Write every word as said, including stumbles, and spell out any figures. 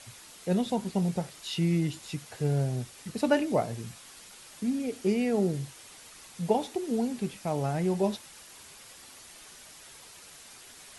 Eu não sou uma pessoa muito artística, eu sou da linguagem. E eu gosto muito de falar e eu gosto